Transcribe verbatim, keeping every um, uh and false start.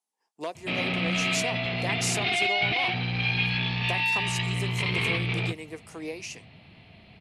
Love your neighbor as yourself. That sums it all up. That comes even from the very beginning of creation.